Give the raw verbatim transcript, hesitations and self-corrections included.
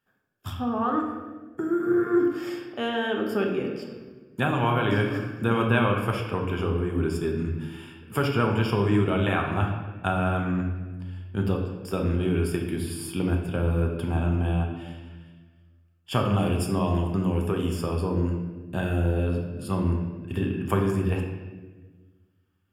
Faen. Men så veldig gøy ut. Ja, det var veldig gøy. Det var det, var det første ordentlige showet vi gjorde siden. Første ordentlige showet vi gjorde alene. Um, unntatt den vi gjorde Sirkus-Lemetre-turneren med Kjartan Lauritsen og Anne of the North og Isa og sånn, uh, sånn faktisk rett